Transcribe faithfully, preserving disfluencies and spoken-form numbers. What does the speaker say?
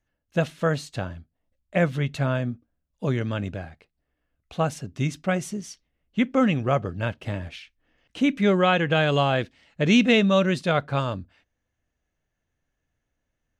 The first time, every time, or your money back. Plus, at these prices, you're burning rubber, not cash. Keep your ride or die alive at ebay motors dot com.